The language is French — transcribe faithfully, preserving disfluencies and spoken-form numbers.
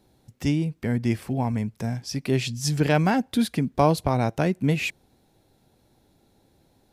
puis un défaut en même temps. C'est que je dis vraiment tout ce qui me passe par la tête, mais je